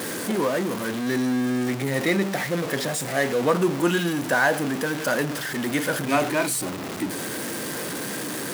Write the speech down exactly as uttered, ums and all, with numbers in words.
ايوه ايوه الجهتين التحكيم ما كانش احسن حاجه، وبرده الجول التعادل اللي تالت بتاع الانتر اللي جه في اخر لا كارثه.